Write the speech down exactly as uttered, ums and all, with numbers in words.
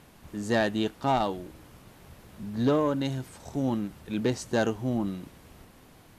زادي قاو دلونه فخون البسترهون